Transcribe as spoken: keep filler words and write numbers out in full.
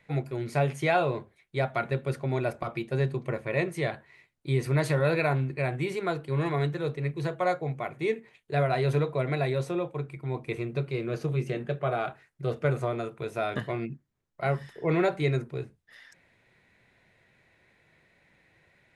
como que un salseado y aparte pues como las papitas de tu preferencia. Y es unas charolas gran, grandísimas que uno normalmente lo tiene que usar para compartir. La verdad yo suelo comérmela yo solo porque como que siento que no es suficiente para dos personas, pues ah, con, ah, con una tienes pues.